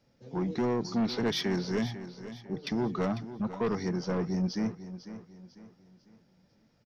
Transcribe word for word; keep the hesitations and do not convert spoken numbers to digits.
uburyo bw'imikoreshereze ku kibuga no korohereza abagenzi